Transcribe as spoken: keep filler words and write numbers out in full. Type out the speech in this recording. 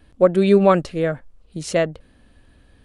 "What do you want here?" he said.